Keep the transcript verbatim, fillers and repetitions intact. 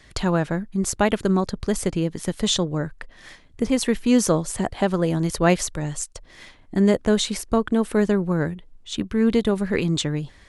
However, in spite of the multiplicity of his official work, that his refusal sat heavily on his wife's breast, and that though she spoke no further word, she brooded over her injury.